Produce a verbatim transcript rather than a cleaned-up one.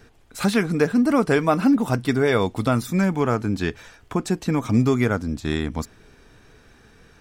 사실 근데 흔들어 댈 만한 것 같기도 해요. 구단 수뇌부라든지 포체티노 감독이라든지 뭐